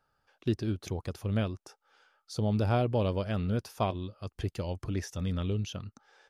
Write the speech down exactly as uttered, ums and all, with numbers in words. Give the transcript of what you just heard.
lite uttråkat formellt. Som om det här bara var ännu ett fall att pricka av på listan innan lunchen.